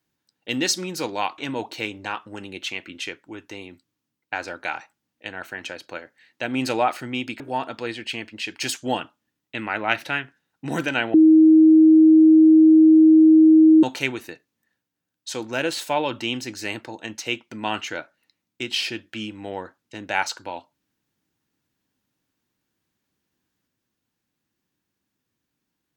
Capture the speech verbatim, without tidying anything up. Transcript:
And this means a lot. I'm okay not winning a championship with Dame as our guy and our franchise player. That means a lot for me because I want a Blazer championship, just one, in my lifetime, more than I want. I'm okay with it. So let us follow Dame's example and take the mantra, it should be more than basketball.